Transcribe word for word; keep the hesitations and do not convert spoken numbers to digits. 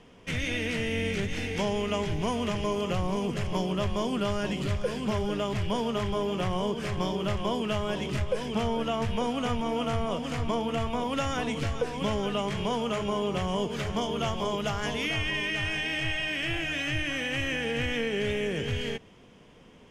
مولا مولا مولا مولا مولا علي مولا مولا مولا مولا مولا علي مولا مولا مولا مولا مولا علي مولا مولا مولا مولا مولا علي